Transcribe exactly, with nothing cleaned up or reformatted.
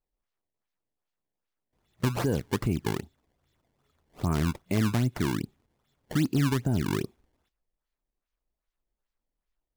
Observe the table. Find n by three. Key in the value.